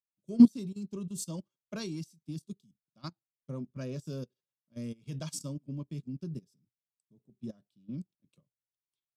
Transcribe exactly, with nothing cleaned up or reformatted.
como seria a introdução para esse texto aqui, tá? Para essa é, redação com uma pergunta dessa. Vou copiar aqui. Aqui, ó.